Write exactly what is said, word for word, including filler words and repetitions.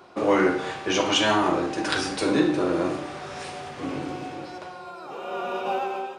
Les Georgiens étaient très étonnés de,